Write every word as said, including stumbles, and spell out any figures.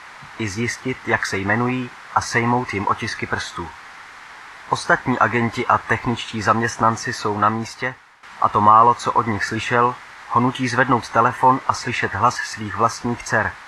i zjistit, jak se jmenují a sejmout jim otisky prstů. Ostatní agenti a techničtí zaměstnanci jsou na místě a to málo, co od nich slyšel, ho nutí zvednout telefon a slyšet hlas svých vlastních dcer,